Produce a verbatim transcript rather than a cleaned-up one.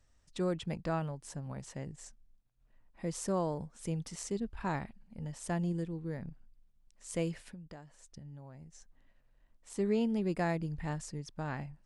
George MacDonald somewhere says, her soul seemed to sit apart in a sunny little room, safe from dust and noise, serenely regarding passers-by,